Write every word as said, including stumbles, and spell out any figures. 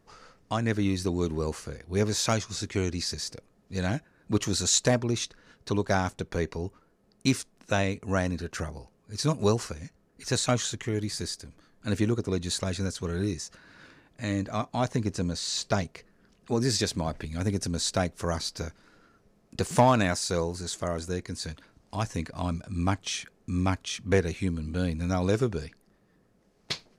I never use the word welfare. We have a social security system, you know, which was established to look after people if they ran into trouble. It's not welfare. It's a social security system. And if you look at the legislation, that's what it is. And I, I think it's a mistake. Well, this is just my opinion. I think it's a mistake for us to define ourselves as far as they're concerned. I think I'm a much, much better human being than they'll ever be.